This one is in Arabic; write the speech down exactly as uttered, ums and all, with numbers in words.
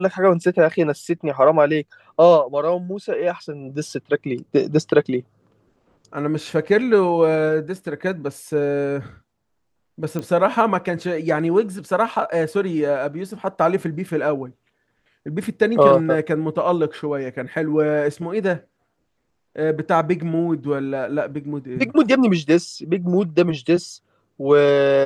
لك حاجه ونسيتها يا اخي، نسيتني حرام عليك. اه مروان موسى ايه احسن ديس تراك ليه؟ ديس تراك ليه؟ انا مش فاكر له آه، ديستريكات، بس آه، بس بصراحه ما كانش يعني ويجز بصراحه، آه سوري، آه ابي يوسف حط عليه في البيف الاول. البيف التاني اه كان فاهم. كان متألق شويه، كان حلو. آه، اسمه ايه ده؟ آه بتاع بيج مود، ولا لا بيج مود بيج ايه؟ مود يا ابني مش ديس، بيج مود ده مش ديس. و